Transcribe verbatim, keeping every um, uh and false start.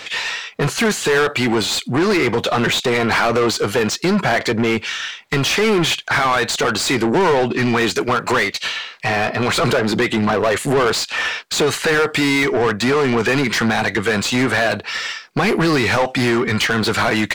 And through therapy was really able to understand how those events impacted me and changed how I'd started to see the world in ways that weren't great uh, and were sometimes making my life worse. So therapy or dealing with any traumatic events you've had might really help you in terms of how you